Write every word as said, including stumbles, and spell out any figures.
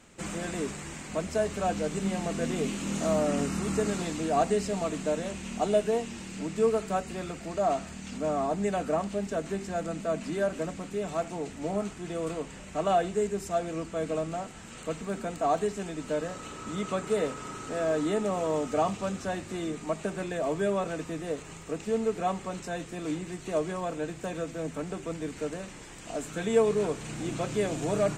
ಹೇಳಿ ಪಂಚಾಯತ್ ರಾಜ್ ಅಧಿನಿಯಮದಲ್ಲಿ ಸೂಚನೆ ನೀಡಿ ಆದೇಶ ಮಾಡಿದ್ದಾರೆ. ಅಲ್ಲದೆ ಉದ್ಯೋಗ ಖಾತ್ರಿಯಲ್ಲೂ ಕೂಡ ಅಂದಿನ ಗ್ರಾಮ ಪಂಚಾಯತ್ ಅಧ್ಯಕ್ಷರಾದಂತಹ ಜಿ ಆರ್ ಗಣಪತಿ ಹಾಗೂ ಮೋಹನ್ ಪಿಡಿ ಅವರು ತಲಾ ಐದೈದು ಸಾವಿರ ರೂಪಾಯಿಗಳನ್ನು ಕಟ್ಟಬೇಕಂತ ಆದೇಶ ನೀಡಿದ್ದಾರೆ. ಈ ಬಗ್ಗೆ ಏನು ಗ್ರಾಮ ಪಂಚಾಯಿತಿ ಮಟ್ಟದಲ್ಲಿ ಅವ್ಯವಹಾರ ನಡೀತಿದೆ, ಪ್ರತಿಯೊಂದು ಗ್ರಾಮ ಪಂಚಾಯಿತಿಯಲ್ಲೂ ಈ ರೀತಿ ಅವ್ಯವಹಾರ ನಡೀತಾ ಇರೋದನ್ನು ಕಂಡು ಬಂದಿರ್ತದೆ. ಸ್ಥಳೀಯವರು ಈ ಬಗ್ಗೆ ಹೋರಾಟ